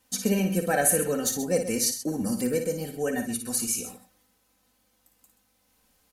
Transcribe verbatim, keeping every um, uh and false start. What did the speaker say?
creen que para hacer buenos juguetes uno debe tener buena disposición.